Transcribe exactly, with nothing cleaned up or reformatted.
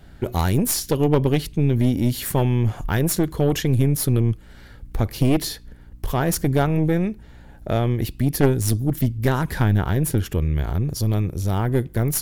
eins darüber berichten, wie ich vom Einzelcoaching hin zu einem Paketpreis gegangen bin. Ich biete so gut wie gar keine Einzelstunden mehr an, sondern sage ganz